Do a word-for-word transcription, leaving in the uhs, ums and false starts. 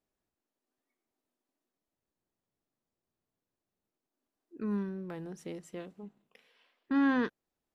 Mm, bueno, sí, es cierto. Mm,